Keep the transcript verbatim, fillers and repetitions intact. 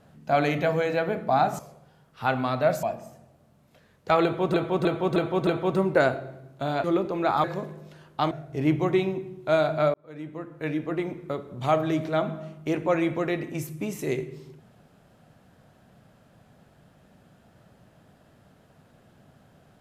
তাহলে এটা হয়ে যাবে পাঁচ হার মাদার্স পাঁচ। তাহলে প্রথমে প্রথমে প্রথমে প্রথমে প্রথমটা হলো তোমরা আঁকো, আমি রিপোর্টিং রিপোর্ট রিপোর্টিং ভার্ব লিখলাম, এরপর রিপোর্টেড স্পিচে